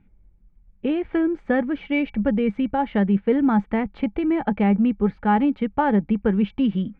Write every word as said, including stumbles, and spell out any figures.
एह् फिल्म सर्वश्रेष्ठ बदेसी भाशा दी फिल्म आस्तै छित्तिमें अकैडमी पुरस्कारें च भारत दी प्रविश्टी ही।